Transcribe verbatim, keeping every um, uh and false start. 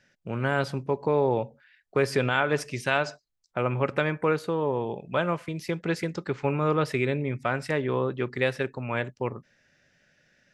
unas un poco cuestionables quizás. A lo mejor también por eso, bueno, Finn siempre siento que fue un modelo a seguir en mi infancia. Yo, yo quería ser como él por,